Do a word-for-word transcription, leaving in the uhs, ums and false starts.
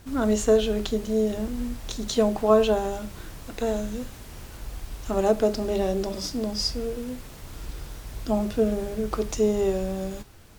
un message qui dit, qui, qui encourage à, à pas, à, voilà, pas tomber là, dans, dans ce, dans un peu le côté. Euh,